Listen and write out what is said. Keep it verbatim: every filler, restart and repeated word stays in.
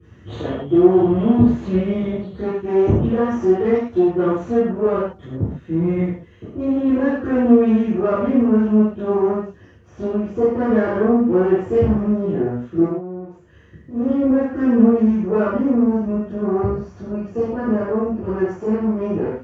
Shadow musique, il a ce bec dans ses bois touffus. Il me que nuit, voir les moutons, sous cette à l'ombre, c'est mille flots. Il me que nuit, voir les moutons, sous cette à l'ombre, c'est mille